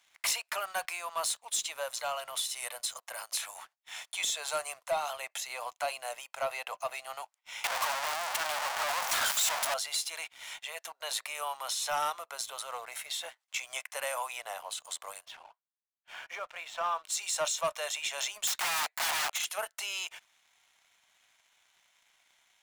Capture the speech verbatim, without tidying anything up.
Křikl Nagioma z úctivé vzdálenosti jeden z otranců. Ti se za ním táhli při jeho tajné výpravě do Avignonu. Sotva zjistili, že je tu dnes Guillaume sám bez dozoru Rifise či některého jiného z ozbrojenců. Že prý sám císař svaté říše římské čtvrtý